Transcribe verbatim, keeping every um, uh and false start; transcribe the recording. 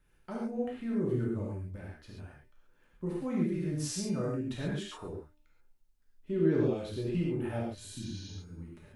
I won't hear of your going back tonight, before you've even seen our new tennis court. He realized that he would have to see